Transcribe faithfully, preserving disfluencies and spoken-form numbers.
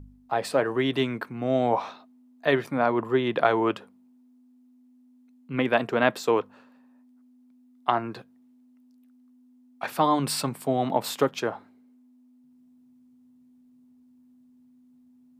I started reading more. Everything that I would read, I would make that into an episode. And I found some form of structure.